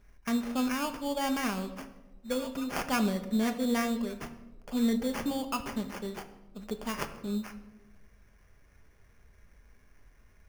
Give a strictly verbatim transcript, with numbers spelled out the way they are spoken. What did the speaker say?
and from out all their mouths rose and stammered in every language came the dismal utterances of the Saxons.